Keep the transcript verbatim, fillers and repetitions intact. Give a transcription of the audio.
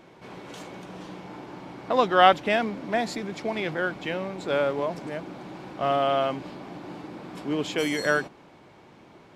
Hello, Garage Cam. May I see the twenty of Eric Jones? Uh, well, yeah. Um, we will show you Eric.